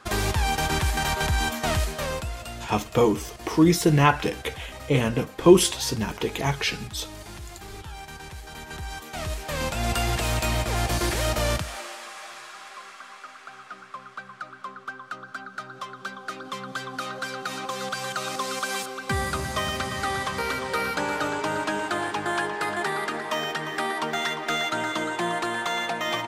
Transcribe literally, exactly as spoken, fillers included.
have both presynaptic and postsynaptic actions.